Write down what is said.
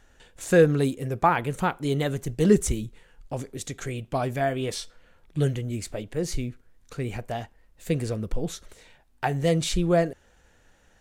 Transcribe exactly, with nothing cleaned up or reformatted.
firmly in the bag. In fact, the inevitability of it was decreed by various London newspapers who clearly had their fingers on the pulse. And then she went,